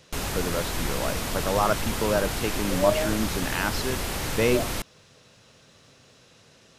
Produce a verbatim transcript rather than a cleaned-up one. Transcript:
for the rest of your life. Like a lot of people that have taken mushrooms and acid, they